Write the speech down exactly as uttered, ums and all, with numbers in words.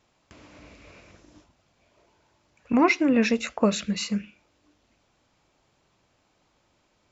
можно ли жить в космосе